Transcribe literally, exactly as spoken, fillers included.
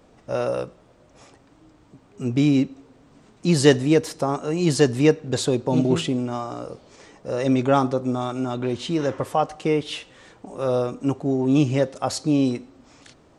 mbi njëzet vjet besoj po mbushin emigrantët në, në Greqi dhe për fat keq nuk u njihet asnjë